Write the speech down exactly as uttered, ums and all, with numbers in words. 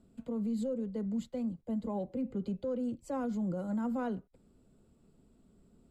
provizoriu de Bușteni pentru a opri plutitorii să ajungă în aval.